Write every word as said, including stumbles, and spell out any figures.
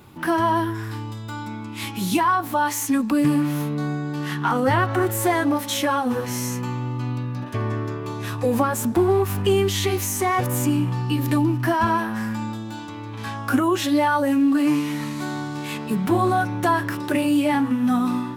Я вас любив, але про це мовчалось. У вас був інший в серці і в думках. Кружляли ми, і було так приємно.